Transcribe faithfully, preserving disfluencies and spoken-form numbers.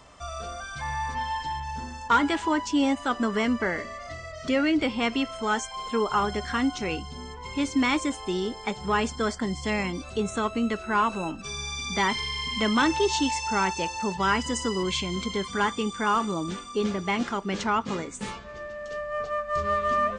On the fourteenth of November, during the heavy floods throughout the country, His Majesty advised those concerned in solving the problem that the Monkey Chicks project provides a solution to the flooding problem in the Bangkok metropolis.